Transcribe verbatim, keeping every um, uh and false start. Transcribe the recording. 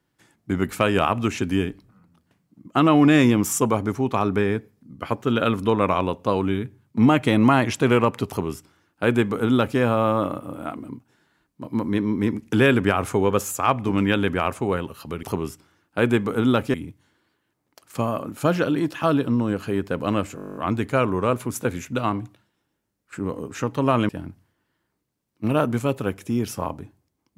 ببكفية عبدو الشديق. أنا ونايم الصبح بفوت على البيت بحط لي ألف دولار على الطاولة، ما كان معي اشتري ربطة خبز. هيدي بقول لك إياها اللي بيعرفوها، بس عبدو من يلي بيعرفوها الخبر خبز. هيدي بقول لك إيه. ففجأة لقيت حالي إنه يا خيي طيب أنا عندي كارلو رالف وستافي، شو بدي أعمل؟ شو شو طلع لي يعني؟ مرقت بفترة كتير صعبة.